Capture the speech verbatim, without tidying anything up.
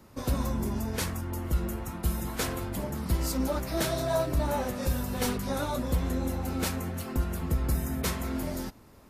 Semua kerana naik kamu.